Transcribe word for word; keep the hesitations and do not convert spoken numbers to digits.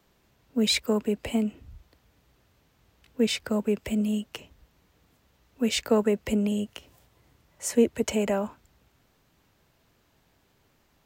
Wishgobi pin, Wishgobi pinig, Wishgobi pinig, sweet potato.